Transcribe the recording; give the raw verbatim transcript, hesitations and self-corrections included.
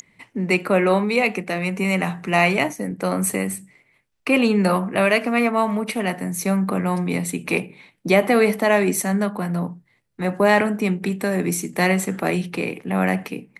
de Colombia, que también tiene las playas. Entonces, qué lindo. La verdad que me ha llamado mucho la atención Colombia, así que ya te voy a estar avisando cuando me pueda dar un tiempito de visitar ese país que la verdad que